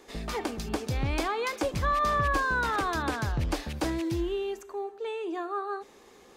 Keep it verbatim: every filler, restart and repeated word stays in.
Happy birthday, Ayantika! Feliz cumpleaños!